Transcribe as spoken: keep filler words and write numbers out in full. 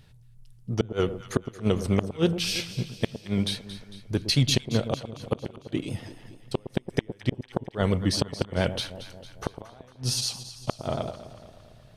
the production of knowledge and the teaching of ability. So I think the ideal program would be something that provides uh,